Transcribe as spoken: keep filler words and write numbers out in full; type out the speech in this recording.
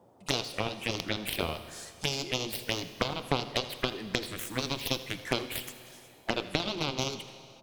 Yes, I'm Jay Grimshaw. He is a bona fide expert in business leadership. He coached at a very young age